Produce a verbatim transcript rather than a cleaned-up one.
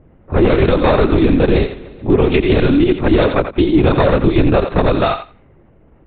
ಭಯವಿರಬಾರದು ಎಂದರೆ ಗುರು ಹಿರಿಯರಲ್ಲಿ ಭಯ ಭಕ್ತಿ ಇರಬಾರದು ಎಂದರ್ಥವಲ್ಲ.